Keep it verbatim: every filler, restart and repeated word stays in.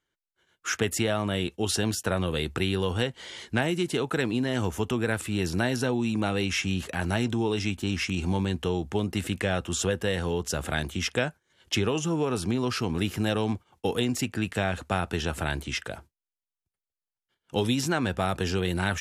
V špeciálnej osemstranovej prílohe nájdete okrem iného fotografie z najzaujímavejších a najdôležitejších momentov pontifikátu svätého otca Františka či rozhovor s Milošom Lichnerom o encyklikách pápeža Františka. O význame pápežovej návštevy